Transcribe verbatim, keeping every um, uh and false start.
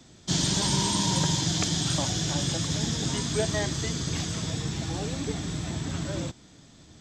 Quyết em xin